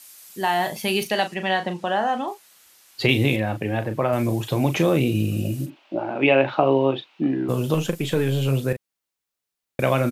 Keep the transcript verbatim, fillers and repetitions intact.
La, ¿Seguiste la primera temporada, no? Sí, sí, la primera temporada me gustó mucho y había dejado los dos episodios esos de grabaron